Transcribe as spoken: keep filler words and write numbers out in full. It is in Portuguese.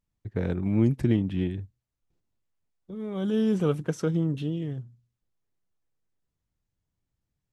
Cara, muito lindinha. Ah, olha isso, ela fica sorrindinha.